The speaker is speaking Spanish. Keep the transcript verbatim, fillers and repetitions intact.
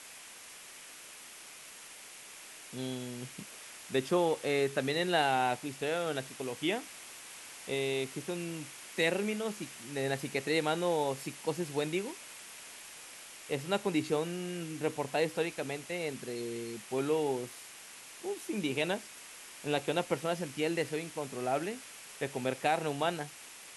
Mm, de hecho, eh, también en la historia o en la psicología, eh, existe un término psi- de la psiquiatría llamado psicosis Wendigo. Es una condición reportada históricamente entre pueblos pues, indígenas, en la que una persona sentía el deseo incontrolable de comer carne humana.